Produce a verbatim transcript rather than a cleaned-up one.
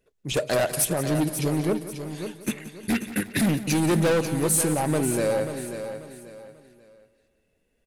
مش آه، تسمع عن جوني جوني ديب؟ جوني ديب دوت ممثل عمل